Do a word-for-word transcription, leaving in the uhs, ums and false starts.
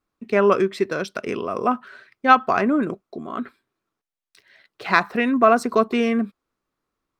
kello yksitoista illalla ja painuin nukkumaan. Catherine palasi kotiin